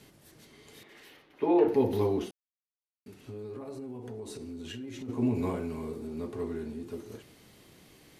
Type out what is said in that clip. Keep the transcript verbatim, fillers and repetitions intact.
То по благоустрою, разные вопросы жилищно-коммунального направления и так далее.